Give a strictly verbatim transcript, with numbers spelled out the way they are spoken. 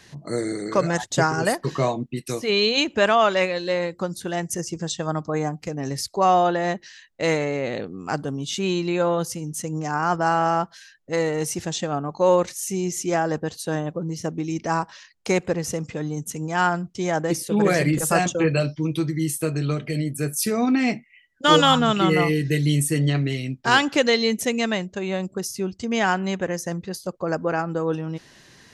eh, anche commerciale. questo compito. Sì, però le, le consulenze si facevano poi anche nelle scuole, eh, a domicilio, si insegnava, eh, si facevano corsi sia alle persone con disabilità che per esempio agli insegnanti. E Adesso tu per eri esempio sempre faccio... dal punto di vista dell'organizzazione No, o no, no, no, no. anche dell'insegnamento? Anche dell'insegnamento. Io in questi ultimi anni, per esempio, sto collaborando con le università